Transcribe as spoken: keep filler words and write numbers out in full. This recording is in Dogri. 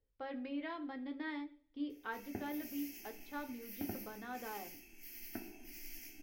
पर मेरा मन्नना ऐ कि अजकल बी अच्छा म्यूजिक बना दा ऐ